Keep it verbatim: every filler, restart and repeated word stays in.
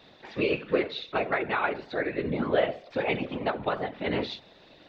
week, which like right now I just started a new list. So anything that wasn't finished